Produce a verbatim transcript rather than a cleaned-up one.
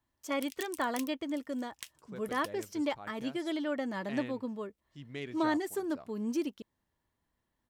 ചരിത്രം തളംകെട്ടി നിൽക്കുന്ന ബുഡാപെസ്റ്റിന്റെ അരികുകളിലൂടെ നടന്നുപോകുമ്പോൾ മനസ്സൊന്ന് പുഞ്ചിരിക്കും.